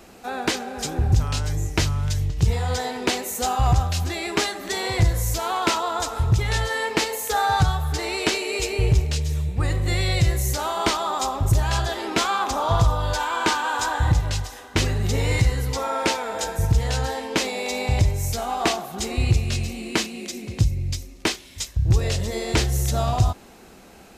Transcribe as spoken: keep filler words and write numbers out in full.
Killing me softly with this song, killing me softly with this song, telling my whole life with his words, killing me softly with his song.